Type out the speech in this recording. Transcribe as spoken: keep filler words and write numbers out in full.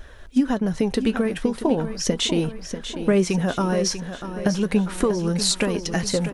"You had nothing to be grateful for," said she, raising her eyes and looking full and straight at him.